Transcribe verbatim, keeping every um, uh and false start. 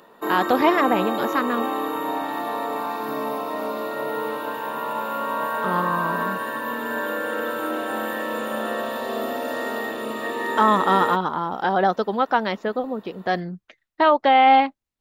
À, tôi thấy hai bạn nhân ở xanh không? À, ờ ờ ờ ờ ờ đầu tôi cũng có coi ngày xưa có một chuyện tình. Thế ok.